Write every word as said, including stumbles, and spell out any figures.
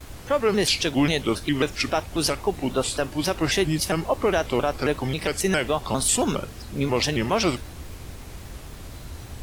Problem jest szczególnie dotkliwy w przypadku zakupu dostępu za pośrednictwem operatora telekomunikacyjnego konsument, mimo że nie może